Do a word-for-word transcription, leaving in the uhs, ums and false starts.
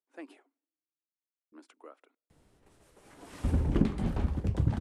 Thank you, Mister Grafton.